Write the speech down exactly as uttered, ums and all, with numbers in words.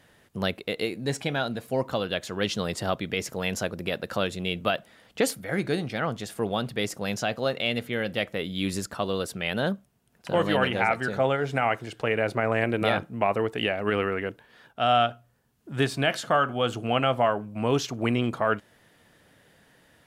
Like it, it, this came out in the four color decks originally to help you basic lane cycle to get the colors you need, but just very good in general, just for one to basic lane cycle it. And if you're a deck that uses colorless mana, or if you already have your too. colors, now I can just play it as my land and yeah. not bother with it. Yeah, really, really good. Uh, this next card was one of our most winning cards.